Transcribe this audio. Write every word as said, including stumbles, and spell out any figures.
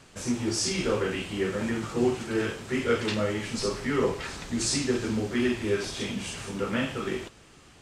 I think you see it already here. When you go to the big agglomerations of Europe, you see that the mobility has changed fundamentally.